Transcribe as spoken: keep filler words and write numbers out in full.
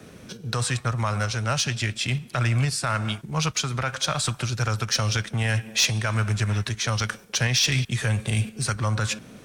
dosyć normalne, że nasze dzieci, ale i my sami, może przez brak czasu, którzy teraz do książek nie sięgamy, będziemy do tych książek częściej i chętniej zaglądać.